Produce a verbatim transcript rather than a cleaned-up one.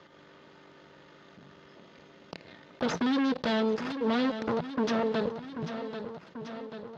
Последний танец Майкл Джордан.